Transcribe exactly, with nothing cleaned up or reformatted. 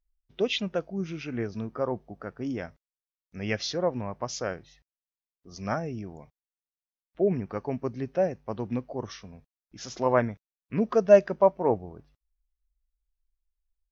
точно такую же железную коробку, как и я. Но я все равно опасаюсь. Знаю его. Помню, как он подлетает, подобно коршуну, и со словами «Ну-ка, дай-ка попробовать».